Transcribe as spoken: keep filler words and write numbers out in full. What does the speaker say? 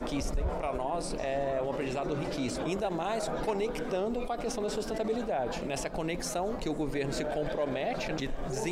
que isso tem para nós é um aprendizado riquíssimo, ainda mais conectando com a questão da sustentabilidade. Nessa conexão que o governo se compromete de desenvolver